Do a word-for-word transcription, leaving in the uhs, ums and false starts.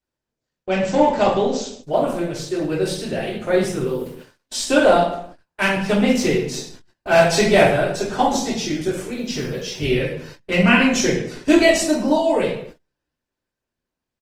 when four couples, one of whom is still with us today, praise the Lord, stood up and committed uh, together to constitute a free church here in Manningtree. Who gets the glory?